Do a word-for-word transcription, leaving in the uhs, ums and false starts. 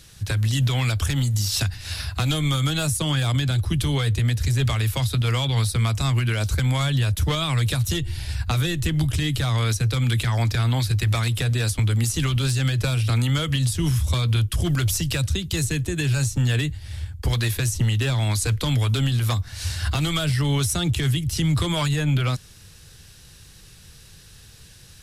établi dans l'après-midi. Un homme menaçant et armé d'un couteau a été maîtrisé par les forces de l'ordre ce matin rue de la Trémoille à Thouars. Le quartier avait été bouclé car cet homme de quarante et un ans s'était barricadé à son domicile au deuxième étage d'un immeuble. Il souffre de troubles psychiatriques et s'était déjà signalé pour des faits similaires en septembre deux mille vingt. Un hommage aux cinq victimes comoriennes de l'incendie